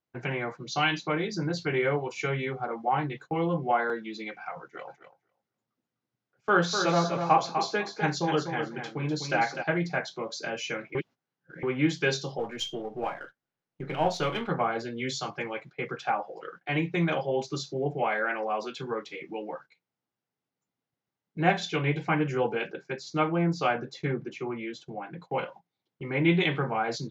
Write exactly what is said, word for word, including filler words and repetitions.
I'm Finio from Science Buddies. In this video, we'll show you how to wind a coil of wire using a power drill. First, First set up a popsicle stick, pencil, or pen between a stack of heavy textbooks as shown here. We'll use this to hold your spool of wire. You can also improvise and use something like a paper towel holder. Anything that holds the spool of wire and allows it to rotate will work. Next, you'll need to find a drill bit that fits snugly inside the tube that you will use to wind the coil. You may need to improvise and